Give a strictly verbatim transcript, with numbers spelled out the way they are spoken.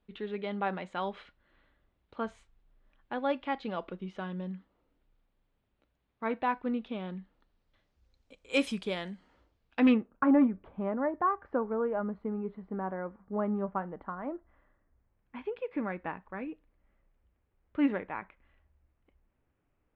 pictures again by myself. Plus, I like catching up with you, Simon. Write back when you can. If you can. I mean, I know you can write back, so really I'm assuming it's just a matter of when you'll find the time. I think you can write back, right? Please write back.